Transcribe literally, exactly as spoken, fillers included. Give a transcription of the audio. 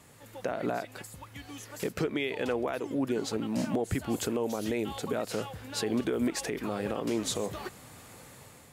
that like it put me in a wider audience and more people to know my name, to be able to say, let me do a mixtape now, you know what I mean? So